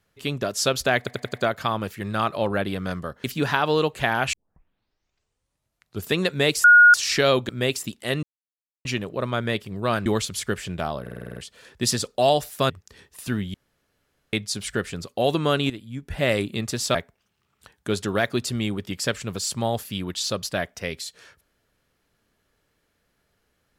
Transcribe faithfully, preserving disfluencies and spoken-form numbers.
dot substack dot com if you're not already a member. If you have a little cash, the thing that makes this show, makes the engine at What Am I Making run, your subscription dollars. This is all funded through paid subscriptions. All the money that you pay into Substack goes directly to me, with the exception of a small fee which Substack takes